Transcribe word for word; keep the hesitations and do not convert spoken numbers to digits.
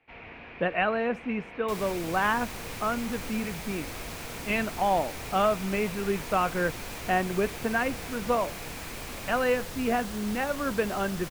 that L A F C is still the last undefeated team in all of Major League Soccer. And with tonight's result, L A F C has never been undefeated